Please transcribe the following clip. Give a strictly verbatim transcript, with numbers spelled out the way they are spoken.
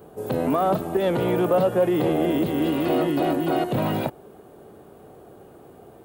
待ってみるばかり